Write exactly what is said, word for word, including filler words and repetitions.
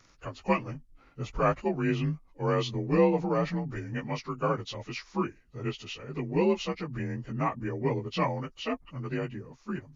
Consequently, as practical reason, or as the will of a rational being, it must regard itself as free. That is to say, the will of such a being cannot be a will of its own, except under the idea of freedom.